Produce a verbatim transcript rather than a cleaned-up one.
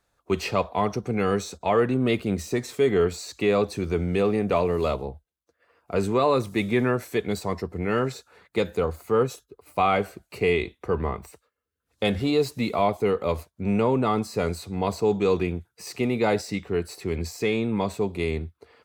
which help entrepreneurs already making six figures scale to the million dollar level, as well as beginner fitness entrepreneurs get their first five K per month. And he is the author of No Nonsense Muscle Building, Skinny Guy Secrets to Insane Muscle Gain,